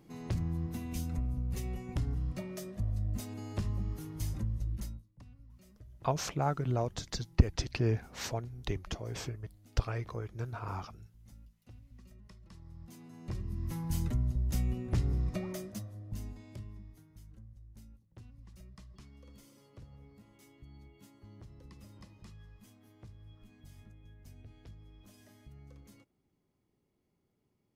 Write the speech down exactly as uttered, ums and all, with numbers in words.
Auflage lautete der Titel „Von dem Teufel mit drei goldenen Haaren“.